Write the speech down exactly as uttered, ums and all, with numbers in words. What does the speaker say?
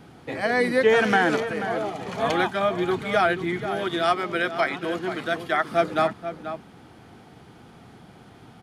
Chairman वीरों की हाल ठीक हो जनाब। मेरे भाई दोस्त मिर्जा शाख साहब जनाब